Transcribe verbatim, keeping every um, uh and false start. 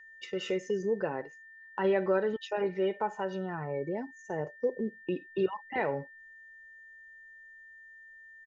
gente fechou esses lugares. Aí agora a gente vai ver passagem aérea, certo? E, e- e hotel.